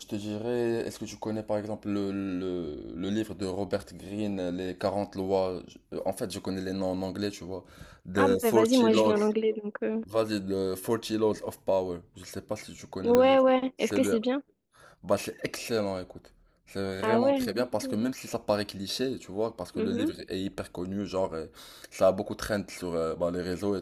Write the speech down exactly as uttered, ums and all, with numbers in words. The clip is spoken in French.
Je te dirais, est-ce que tu connais par exemple le, le, le livre de Robert Greene, Les quarante lois? Je- En fait, je connais les noms en anglais, tu vois. Ah The bah vas-y, forty moi je lis en laws, anglais donc. euh, vas-y, the forty laws of power. Je sais pas si tu connais le Ouais, livre. ouais. Est-ce C'est que le, c'est bien? Bah, c'est excellent, écoute. C'est Ah vraiment ouais. très bien parce que même si ça paraît cliché, tu vois, parce que le Mhm. livre est hyper connu, genre, euh, ça a beaucoup trend sur euh, bah, les réseaux et